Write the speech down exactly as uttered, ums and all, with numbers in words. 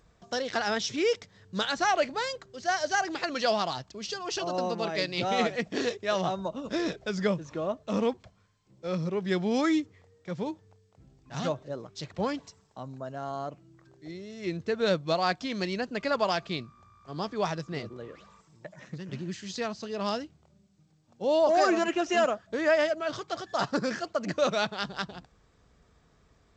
طريق الامشي فيك مع سارق بنك وسارق محل مجوهرات. وش وش تنتظر كاني؟ يلا ليتس جو ليتس جو. اهرب اهرب يا ابوي. كفو جو يلا. تشيك بوينت. اما نار. اي انتبه براكين، مدينتنا كلها براكين، ما في واحد اثنين. زين دقيقة وش السيارة الصغيرة هذه؟ اوه اوه نركب سيارة. اي اي الخطة الخطة خطة تقول